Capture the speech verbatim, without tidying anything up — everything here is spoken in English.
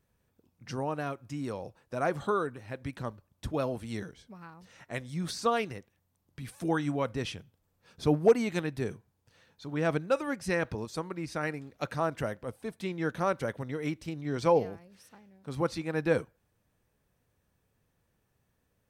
drawn-out deal that I've heard had become twelve years. Wow. And you sign it before you audition. So what are you going to do? So we have another example of somebody signing a contract, a fifteen-year contract when you're eighteen years old. Yeah, you sign it. Because what's he going to do?